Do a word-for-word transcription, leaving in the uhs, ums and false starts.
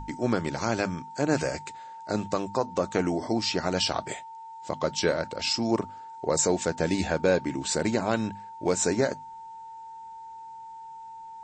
لأمم العالم آنذاك أن تنقض كالوحوش على شعبه، فقد جاءت أشور وسوف تليها بابل سريعا وسيأتي